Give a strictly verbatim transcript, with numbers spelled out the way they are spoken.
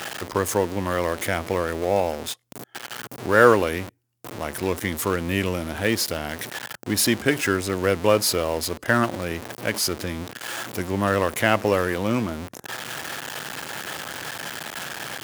the peripheral glomerular capillary walls. Rarely, like looking for a needle in a haystack, we see pictures of red blood cells apparently exiting the glomerular capillary lumen